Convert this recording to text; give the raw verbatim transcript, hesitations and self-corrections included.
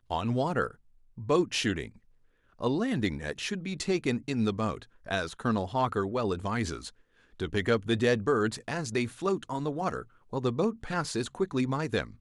On water, boat shooting. A landing net should be taken in the boat, as Colonel Hawker well advises, to pick up the dead birds as they float on the water while the boat passes quickly by them.